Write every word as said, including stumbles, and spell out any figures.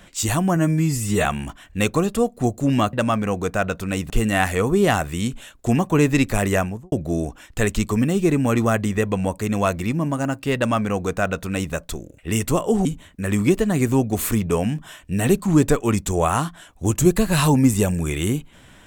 cihamwe na museum na ikoretwo kuo kuma ndama mirongo itandatu na ithano. Kenya yaheo wiyathi kuma kuri thirikari ya muthungu tariki ikumi na igiri mweri wa Dithemba mwaka-ini wa ngiri ĩmwe magana kenda ma mirongo itandatu na ithatu. Ritwa uhu na riugite na githungu freedom na rikuite uritwa gutwikaga hau museum iri